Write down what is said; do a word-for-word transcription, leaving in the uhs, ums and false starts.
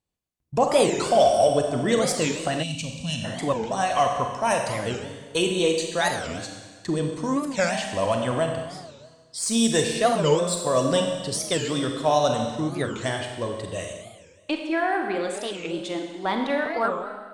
Book a call with the Real Estate Financial Planner to apply our proprietary eighty-eight strategies to improve cash flow on your rentals. See the show notes for a link to schedule your call and improve your cash flow today. If you're a real estate agent, lender, or